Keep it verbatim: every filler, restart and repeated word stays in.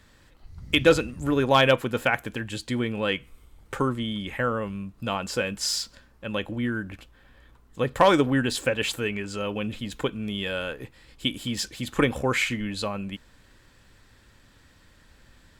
it doesn't really line up with the fact that they're just doing like pervy harem nonsense and like weird. Like probably the weirdest fetish thing is uh, when he's putting the uh, he he's he's putting horseshoes on the